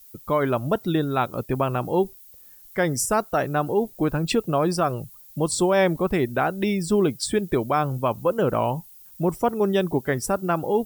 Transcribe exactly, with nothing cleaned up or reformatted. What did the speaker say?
coi là mất liên lạc ở tiểu bang Nam Úc. Cảnh sát tại Nam Úc cuối tháng trước nói rằng một số em có thể đã đi du lịch xuyên tiểu bang và vẫn ở đó. Một phát ngôn nhân của cảnh sát Nam Úc